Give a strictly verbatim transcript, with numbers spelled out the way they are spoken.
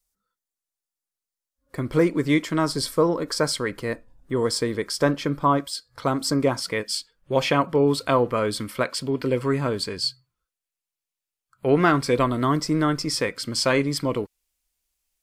Complete with Utronaz's full accessory kit, you'll receive extension pipes, clamps and gaskets, washout balls, elbows and flexible delivery hoses. All mounted on a nineteen ninety-six Mercedes Model